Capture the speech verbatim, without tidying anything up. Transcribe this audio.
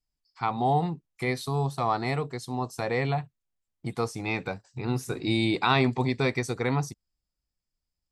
jamón, queso sabanero, queso mozzarella y tocineta. Y, un s- y, ah, y un poquito de queso crema. Sí.